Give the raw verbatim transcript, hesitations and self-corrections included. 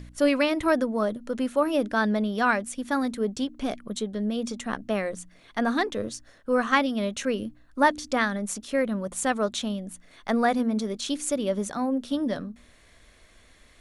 So he ran toward the wood, but before he had gone many yards, he fell into a deep pit which had been made to trap bears, and the hunters, who were hiding in a tree, leapt down and secured him with several chains, and led him into the chief city of his own kingdom.